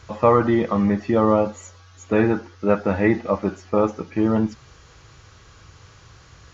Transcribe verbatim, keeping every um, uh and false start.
Authority on Meteorites stated that the date of its first appearance